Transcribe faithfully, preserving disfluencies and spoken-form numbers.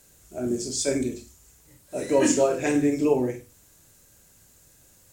and is ascended at God's right hand in glory.